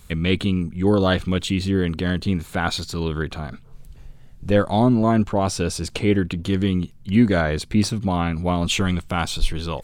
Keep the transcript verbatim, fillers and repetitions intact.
and making your life much easier and guaranteeing the fastest delivery time. Their online process is catered to giving you guys peace of mind while ensuring the fastest result.